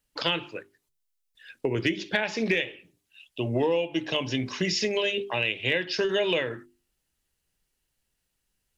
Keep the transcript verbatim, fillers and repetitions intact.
conflict. But with each passing day, the world becomes increasingly on a hair trigger alert